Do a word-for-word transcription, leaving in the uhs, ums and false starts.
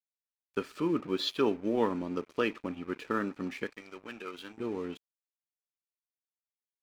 The food was still warm on the plate when he returned from checking the windows and doors.